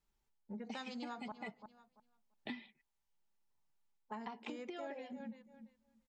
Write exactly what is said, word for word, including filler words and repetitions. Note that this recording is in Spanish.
Yo también iba a poner, ¿a ¿A qué qué teorema? teorema?